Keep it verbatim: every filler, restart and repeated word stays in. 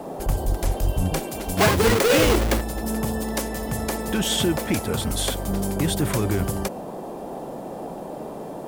Des Petersens. Erste Folge.